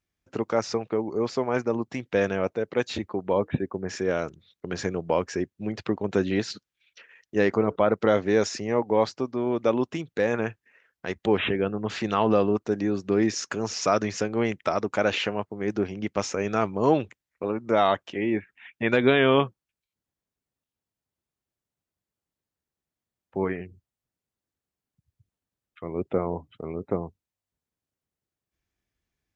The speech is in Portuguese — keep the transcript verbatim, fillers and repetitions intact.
trocação, que eu, eu sou mais da luta em pé, né? Eu até pratico o boxe, comecei a comecei no boxe aí muito por conta disso. E aí quando eu paro pra ver assim, eu gosto do da luta em pé, né? Aí, pô, chegando no final da luta ali, os dois cansados, ensanguentados, o cara chama pro meio do ringue pra sair na mão. Falei, ah, que isso. Ainda ganhou. Foi. Falou tão, falou tão.